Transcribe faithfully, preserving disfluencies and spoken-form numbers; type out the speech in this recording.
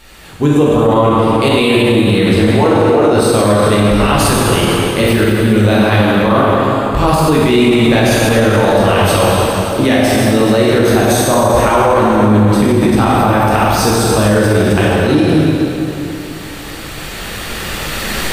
With LeBron and Anthony Davis, and one of, one of the stars being possibly, if you're you know, that high on LeBron, possibly being the best player of all time. So, yes, the Lakers have star power and moving to the top five, top six players in the entire league.